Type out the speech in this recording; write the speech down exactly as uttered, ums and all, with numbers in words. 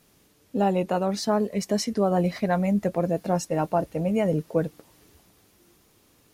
La aleta dorsal está situada ligeramente por detrás de la parte media del cuerpo.